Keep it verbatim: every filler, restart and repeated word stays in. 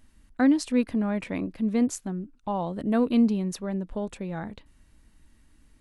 Earnest reconnoitering convinced them all that no Indians were in the poultry yard.